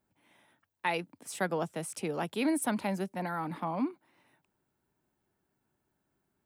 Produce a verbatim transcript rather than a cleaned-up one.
I struggle with this too. Like even sometimes within our own home,